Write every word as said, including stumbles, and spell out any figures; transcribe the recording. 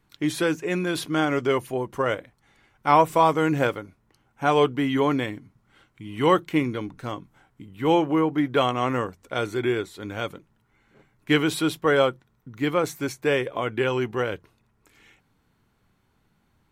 He says, in this manner, therefore, pray. Our Father in heaven, hallowed be your name. Your kingdom come. Your will be done on earth as it is in heaven. Give us this prayer, give us this day our daily bread.